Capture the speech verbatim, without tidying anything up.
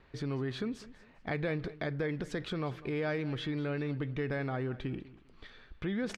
innovations at the, at the intersection of A I, machine learning, big data, and I O T. Previously,